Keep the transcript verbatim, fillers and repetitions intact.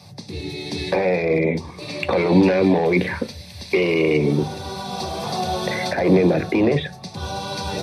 eh, columna móvil, eh, Jaime Martínez.